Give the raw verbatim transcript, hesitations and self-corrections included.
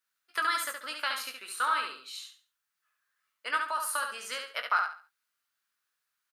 Também se aplica a instituições. Eu não posso só dizer, epá,